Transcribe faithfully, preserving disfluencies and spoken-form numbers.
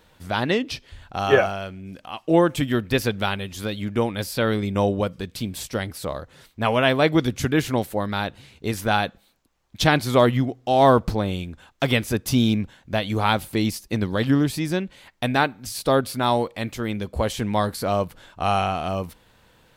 advantage yeah. um, or to your disadvantage that you don't necessarily know what the team's strengths are. Now, what I like with the traditional format is that chances are you are playing against a team that you have faced in the regular season, and that starts now entering the question marks of uh, of